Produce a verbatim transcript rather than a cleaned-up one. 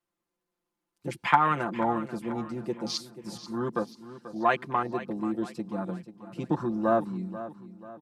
There's power in that moment, because when you do get this, this group of like-minded believers together, people who love you,